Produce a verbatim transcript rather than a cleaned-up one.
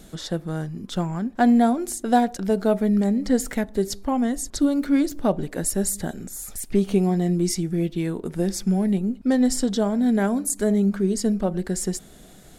Siobhan John, announced that the government has kept its promise to increase public assistance. Speaking on N B C Radio this morning, Minister John announced an increase in public assistance